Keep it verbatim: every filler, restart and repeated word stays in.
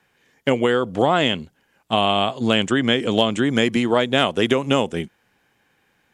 and where Brian uh, Landry may, Laundrie may be right now. They don't know. They